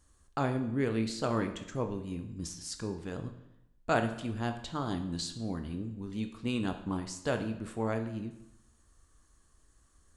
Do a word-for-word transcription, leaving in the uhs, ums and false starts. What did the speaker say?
I am really sorry to trouble you, Missus Scoville, but if you have time this morning, will you clean up my study before I leave?